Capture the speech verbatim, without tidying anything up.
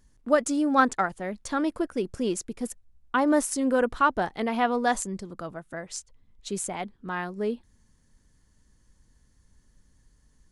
What do you want, Arthur? Tell me quickly, please, because I must soon go to Papa, and I have a lesson to look over first, she said, mildly.